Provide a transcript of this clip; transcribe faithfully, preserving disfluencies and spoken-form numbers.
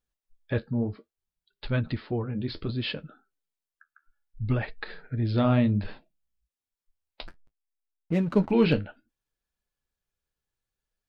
at move twenty-four in this position. Black resigned. In conclusion,